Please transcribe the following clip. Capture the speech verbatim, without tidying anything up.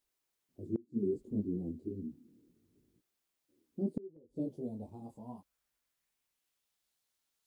as recently as twenty nineteen. That's over a century and a half on.